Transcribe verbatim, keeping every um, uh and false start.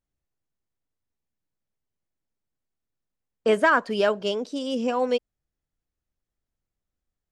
Exato, e alguém que realmente